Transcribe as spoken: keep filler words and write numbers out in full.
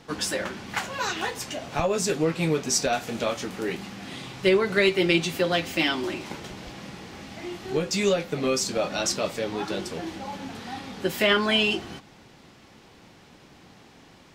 works there. Come on, let's go. How was it working with the staff in Doctor Parikh? They were great. They made you feel like family. What do you like the most about Ascot Family Dental? The family